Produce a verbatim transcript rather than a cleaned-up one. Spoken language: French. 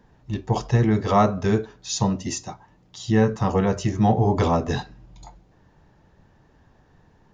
Il portait le grade de santista, qui est un relativement haut grade.